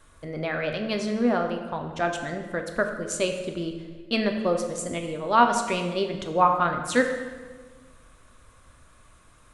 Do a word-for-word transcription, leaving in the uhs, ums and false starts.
And the narrating is in reality calm judgment, for it's perfectly safe to be in the close vicinity of a lava stream and even to walk on its surface.